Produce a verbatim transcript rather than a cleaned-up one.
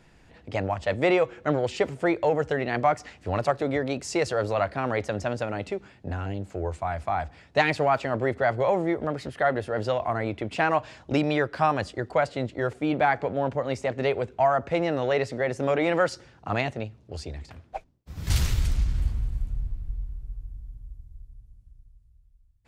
Again, watch that video. Remember, we'll ship for free over thirty-nine bucks. If you want to talk to a Gear Geek, C S R Revzilla dot com or eight seven seven, seven nine two, nine four five five. Thanks for watching our brief graphical overview. Remember, subscribe to us at Revzilla on our YouTube channel. Leave me your comments, your questions, your feedback, but more importantly, stay up to date with our opinion on the latest and greatest in the motor universe. I'm Anthony. We'll see you next time.